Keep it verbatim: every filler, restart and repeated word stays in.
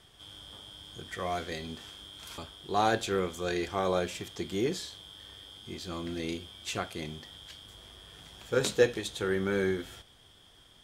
the drive end. The larger of the high-low shifter gears is on the chuck end. First step is to remove